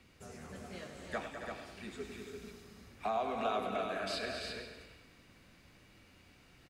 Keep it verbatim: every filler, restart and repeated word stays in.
Ja, ja, goed. Hou we blijven bij de S S.